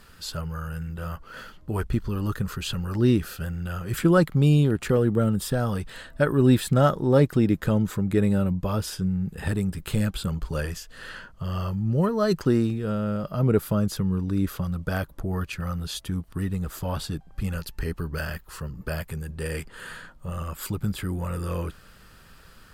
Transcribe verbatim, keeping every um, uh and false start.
summer, and uh, boy, people are looking for some relief. And uh, if you're like me or Charlie Brown and Sally, that relief's not likely to come from getting on a bus and heading to camp someplace. Uh, more likely, uh, I'm going to find some relief on the back porch or on the stoop, reading a Fawcett Peanuts paperback from back in the day, uh, flipping through one of those.